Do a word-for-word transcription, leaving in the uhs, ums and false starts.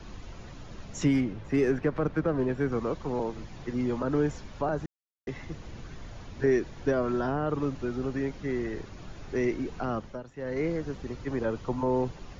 Sí, sí, es que aparte también es eso, ¿no? Como el idioma no es fácil de, de hablarlo, entonces uno tiene que eh, y adaptarse a ellos, tiene que mirar cómo